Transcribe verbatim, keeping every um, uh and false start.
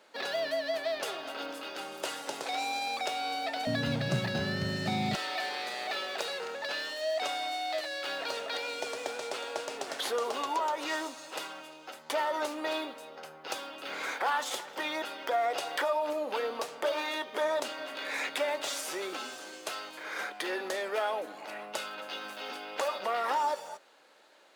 So who are you telling me I should be back home with my baby? Can't you see, did me wrong, broke my heart.